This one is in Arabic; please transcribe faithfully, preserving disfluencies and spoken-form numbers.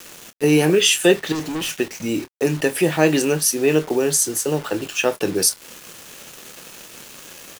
هي مش فكرة مش بتليق، أنت في حاجز نفسي بينك وبين السلسلة مخلّيك مش عارف تلبسها.